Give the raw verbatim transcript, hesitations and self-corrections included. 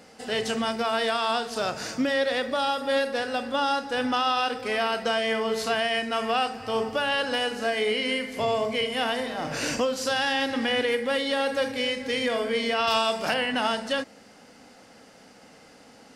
मंगायास मेरे बाबे दे लब्बा ते मार के आदा हुसैन वक्त तो पहले ज़ईफ हो गया हुसैन मेरी बैयत की थी ओ भी आ भैना जग